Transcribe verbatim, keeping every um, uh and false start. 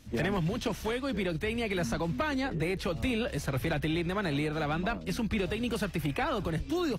Yeah. Tenemos mucho fuego y pirotecnia que las acompaña. De hecho, Till, se refiere a Till Lindemann, el líder de la banda, es un pirotécnico certificado con estudios